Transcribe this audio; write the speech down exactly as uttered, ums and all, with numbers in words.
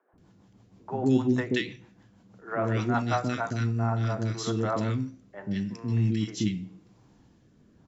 Gobontek, Raghunatha Kannada Gurugram, and Ng Li Jin.